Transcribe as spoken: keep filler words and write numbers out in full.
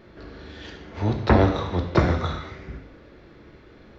вот так вот так